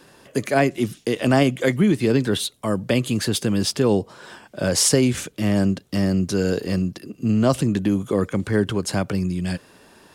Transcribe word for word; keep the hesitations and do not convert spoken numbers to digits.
Like I, if, and I agree with you. I think there's, our banking system is still uh, safe and and uh, and nothing to do or compared to what's happening in the United States.